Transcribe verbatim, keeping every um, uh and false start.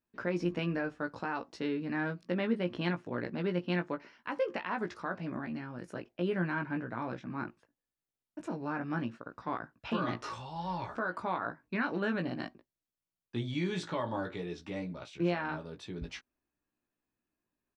Crazy thing though for clout too, you know, that maybe they can't afford it. Maybe they can't afford. I think the average car payment right now is like eight or nine hundred dollars a month. That's a lot of money for a car payment. For a car. For a car, you're not living in it. The used car market is gangbusters yeah. right now though too, in the. Tr